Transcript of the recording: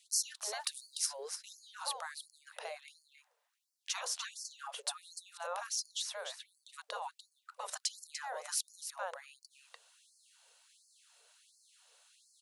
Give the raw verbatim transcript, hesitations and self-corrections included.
Set fuels housebread paling. Just out between the passage through the dog of the terrier species breed.